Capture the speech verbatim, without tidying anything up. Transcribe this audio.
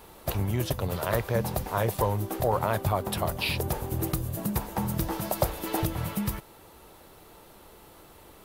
Music on an iPad, iPhone, or iPod Touch.